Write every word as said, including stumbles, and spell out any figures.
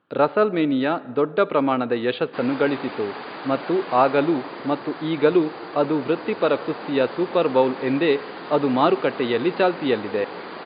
WrestleMania ದೊಡ್ಡ ಪ್ರಮಾಣದ ಯಶಸ್ಸನ್ನು ಗಳಿಸಿತು ಮತ್ತು ಆಗಲೂ ಮತ್ತು ಈಗಲೂ ಅದು ವೃತ್ತಿಪರ ಕುಸ್ತಿಯ ಸೂಪರ್ ಬೌಲ್ ಎಂದೇ ಅದು ಮಾರುಕಟ್ಟೆಯಲ್ಲಿ ಚಾಲ್ತಿಯಲ್ಲಿದೆ.